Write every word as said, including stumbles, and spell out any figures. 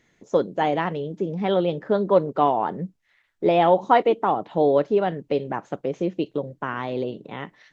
สนใจด้านนี้จริงๆให้เราเรียนเครื่องกลก่อนแล้วค่อยไปต่อโทที่มันเป็นแบบสเปซิฟิกลงไปอะไรอย่างเงี้ย